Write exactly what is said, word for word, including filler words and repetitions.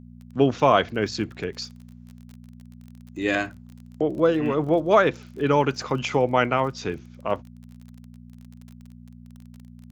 Rule five: no super kicks. Yeah. What, wait, mm. what, what if, in order to control my narrative, I've